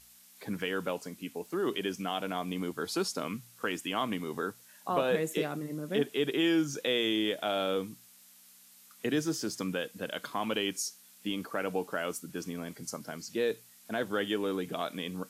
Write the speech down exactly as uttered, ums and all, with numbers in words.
conveyor belting people through. It is not an Omnimover system. Praise the Omnimover. Oh, but praise the it, Omnimover. It, it is a uh, it is a system that that accommodates the incredible crowds that Disneyland can sometimes get. And I've regularly gotten in